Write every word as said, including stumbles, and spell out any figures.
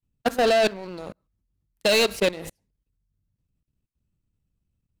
Más salado del mundo. Te doy opciones.